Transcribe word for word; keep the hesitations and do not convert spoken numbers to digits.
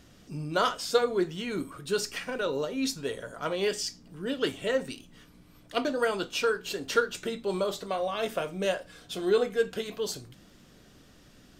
Not so with you, who just kind of lays there. I mean, it's really heavy. I've been around the church and church people most of my life. I've met some really good people, some